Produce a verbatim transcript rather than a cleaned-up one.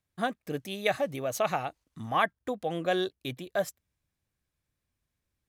तृतीयः दिवसः माट्टु पोङ्गल् इति अस्ति।